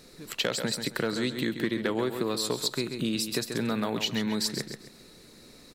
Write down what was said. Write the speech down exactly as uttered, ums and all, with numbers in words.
в частности к развитию передовой философской и естественно-научной мысли.